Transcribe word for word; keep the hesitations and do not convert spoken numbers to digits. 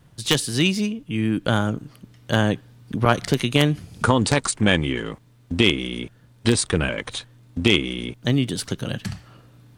It's just as easy. You uh, uh, right click again. Context menu. D. Disconnect. D. And you just click on it.